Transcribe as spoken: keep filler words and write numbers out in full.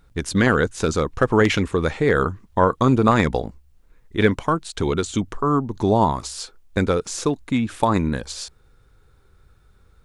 Its merits as a preparation for the hair are undeniable. It imparts to it a superb gloss and a silky fineness.